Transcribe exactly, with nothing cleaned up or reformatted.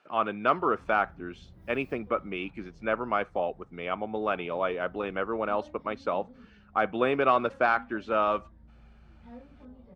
on a number of factors, anything but me, because it's never my fault with me. I'm a millennial. I, I blame everyone else but myself. I blame it on the factors of